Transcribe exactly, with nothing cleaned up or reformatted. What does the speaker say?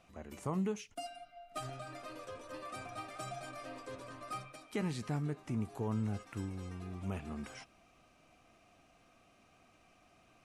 παρελθόντος και αναζητάμε την εικόνα του μέλλοντος.